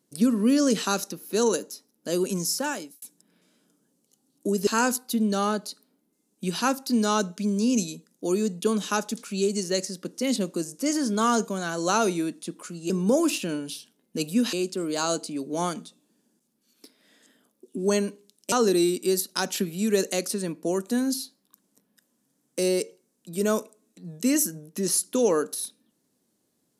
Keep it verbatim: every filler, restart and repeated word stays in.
You really have to feel it, like inside. We have to not, you have to not be needy, or you don't have to create this excess potential, because this is not going to allow you to create emotions. Like you create the reality you want. When reality is attributed excess importance, uh, you know, this distorts